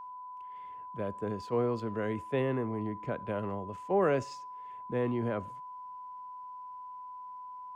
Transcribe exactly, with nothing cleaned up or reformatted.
that the soils are very thin, and when you cut down all the forests, then you have